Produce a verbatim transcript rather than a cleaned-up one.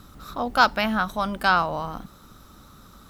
เขากลับไปหาคนเก่าอ่ะ